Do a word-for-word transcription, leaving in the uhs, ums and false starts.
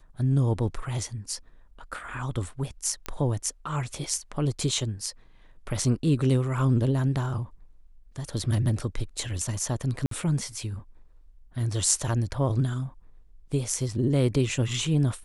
a noble presence, a crowd of wits, poets, artists, politicians, pressing eagerly round the landau. That was my mental picture as I sat and confronted you. I understand it all now. This is Lady Georgina